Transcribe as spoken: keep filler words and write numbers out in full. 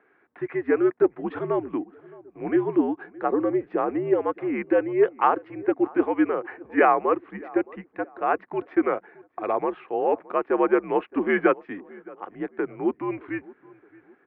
থেকে যেন একটা বোঝা নামলো। মনে হলো কারণ আমি জানি আমাকে এটা নিয়ে আর চিন্তা করতে হবে না যে আমার ফ্রিজটা ঠিকঠাক কাজ করছে না আর আমার সব কাঁচা বাজার নষ্ট হয়ে যাচ্ছে। আমি একটা নতুন ফ্রিজ